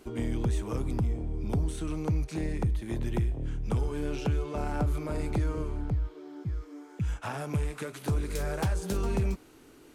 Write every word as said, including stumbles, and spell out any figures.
Билась в огне, мусорном тлеет в ведре, но я жила в майге. А мы как только раздуем